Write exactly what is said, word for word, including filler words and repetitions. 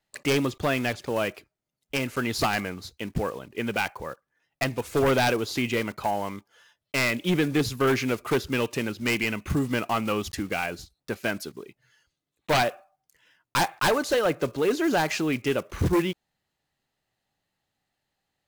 Dame was playing next to, like, Anthony Simons in Portland in the backcourt. And before that, it was C J McCollum. And even this version of Chris Middleton is maybe an improvement on those two guys defensively. But I, I would say, like, the Blazers actually did a pretty